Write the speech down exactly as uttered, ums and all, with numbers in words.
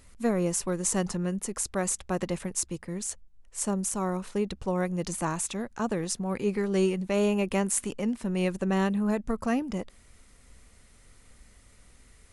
Various were the sentiments expressed by the different speakers, some sorrowfully deploring the disaster, others more eagerly inveighing against the infamy of the man who had proclaimed it.